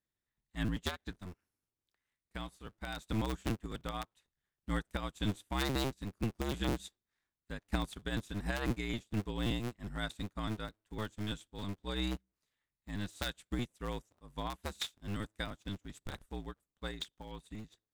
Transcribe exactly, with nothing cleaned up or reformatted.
and rejected them. Councillor passed a motion to adopt North Cowichan's findings and conclusions that Councillor Benson had engaged in bullying and harassing conduct towards a municipal employee, and as such breathed oath of office and North Cowichan's respectful workplace policies